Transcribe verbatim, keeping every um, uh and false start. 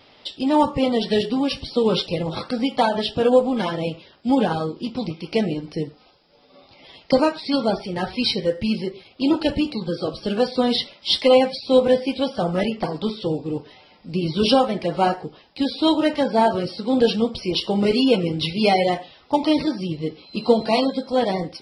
e não apenas das duas pessoas que eram requisitadas para o abonarem, moral e politicamente. Cavaco Silva assina a ficha da P I D e no capítulo das observações escreve sobre a situação marital do sogro. Diz o jovem Cavaco que o sogro é casado em segundas núpcias com Maria Mendes Vieira, com quem reside e com quem o declarante